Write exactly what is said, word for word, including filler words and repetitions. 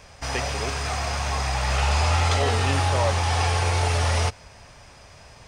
Fix it up. Oh, inside.